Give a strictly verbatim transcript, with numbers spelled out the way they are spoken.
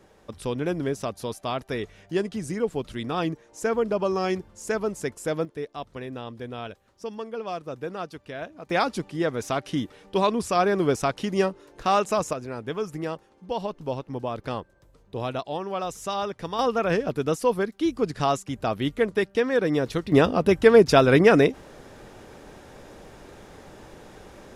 सात सौ नड़िनवे सत्त सौ सताहठ ते यानी कि zero four three nine seven double nine seven six seven ते अपने नाम दे नाल। सो मंगलवार का दिन आ चुका है अते आ चुकी है वैसाखी। तुहानू सारिਆਂ ਨੂੰ वैसाखी दियां खालसा साजना दिवस दियां बहुत बहुत मुबारकां। तुहाडा आउण वाला साल कमाल दा रहे अते दसो फिर की कुछ खास कीता वीकेंड ते किवें रहियां छुट्टियां अते किवें चल रहियां ने।